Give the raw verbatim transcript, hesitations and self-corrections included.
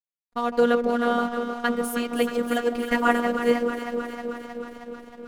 ஆட்டோல போனா அந்த சீட்ல இவ்வளவு கிட்ட வளர்ந்து